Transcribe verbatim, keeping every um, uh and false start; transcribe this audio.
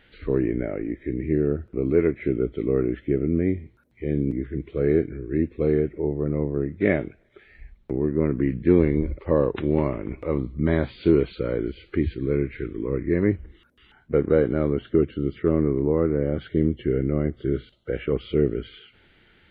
for you now. You can hear the literature that the Lord has given me, and you can play it and replay it over and over again. We're going to be doing part one of Mass Suicide. It's a piece of literature the Lord gave me. But right now, let's go to the throne of the Lord and ask Him to anoint this special service.